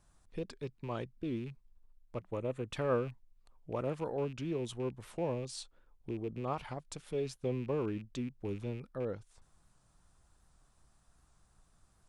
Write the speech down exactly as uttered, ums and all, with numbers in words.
Hit it might be, but whatever terror, whatever ordeals were before us, we would not have to face them buried deep within earth.